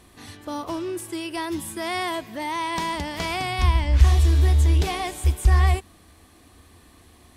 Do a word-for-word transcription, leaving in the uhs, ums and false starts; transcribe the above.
vor uns die ganze Welt. Halte bitte jetzt die Zeit.